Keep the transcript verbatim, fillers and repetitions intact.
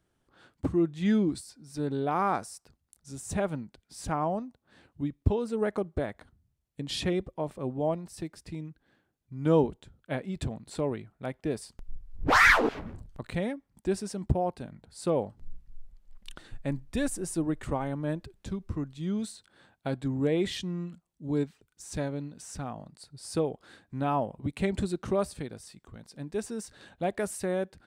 produce the last, the seventh sound, we pull the record back in shape of a one sixteen note, uh, E-tone, sorry, like this. Okay, this is important. So, and this is the requirement to produce a duration with seven sounds. So now we came to the crossfader sequence, and this is, like I said,